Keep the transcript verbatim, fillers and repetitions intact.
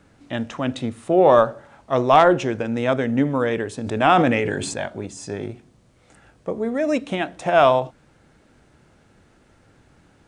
and twenty-four are larger than the other numerators and denominators that we see. But we really can't tell